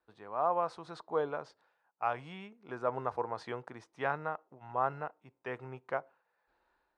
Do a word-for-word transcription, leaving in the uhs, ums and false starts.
Los llevaba a sus escuelas, allí les daba una formación cristiana, humana y técnica